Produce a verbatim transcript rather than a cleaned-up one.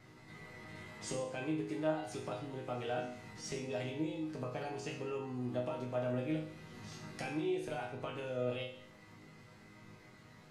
So kami bertindak selepas menerima panggilan, sehingga hari ini kebakaran masih belum dapat dipadam lagi lah. Kami serah kepada